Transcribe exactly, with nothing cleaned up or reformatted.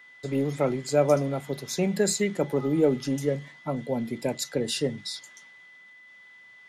Els vius realitzaven una fotosíntesi que produïa oxigen en quantitats creixents.